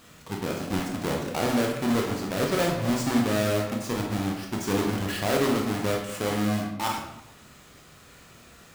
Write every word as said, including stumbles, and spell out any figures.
Okay, also die, die Einleitkinder und so weiter, müssen da, gibt es ja noch eine spezielle Unterscheidung, wenn man sagt, von